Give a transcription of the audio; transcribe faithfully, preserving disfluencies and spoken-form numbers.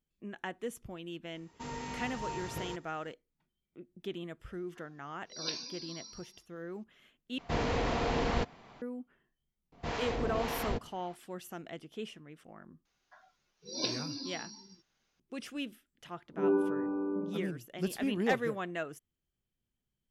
at this point even, kind of what you were saying about it getting approved or not, or getting it pushed through, even through, it would also call for some education reform. Yeah. Yeah. Which we've talked about for years. I mean, and I mean real, everyone yeah. knows.